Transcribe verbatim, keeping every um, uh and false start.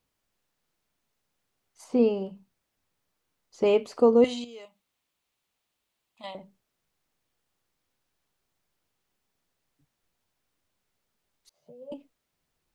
Sim, sei psicologia. É. Sim.